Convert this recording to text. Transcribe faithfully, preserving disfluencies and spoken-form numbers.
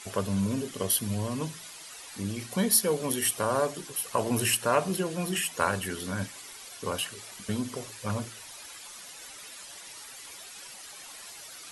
Copa do Mundo, próximo ano, e conhecer alguns estados, alguns estados e alguns estádios, né? Eu acho bem importante.